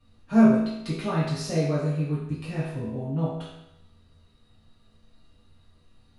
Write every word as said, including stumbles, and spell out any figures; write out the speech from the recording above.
Herbert declined to say whether he would be careful or not.